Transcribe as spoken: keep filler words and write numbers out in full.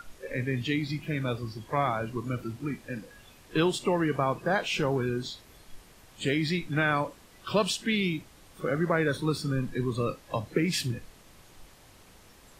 and then Jay-Z came as a surprise with Memphis Bleek. And ill story about that show is Jay-Z. Now, Club Speed, for everybody that's listening, it was a, a basement.